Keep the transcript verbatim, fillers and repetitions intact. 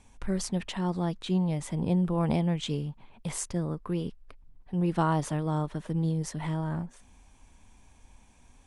person of childlike genius and inborn energy, is still a Greek, and revives our love of the muse of Hellas.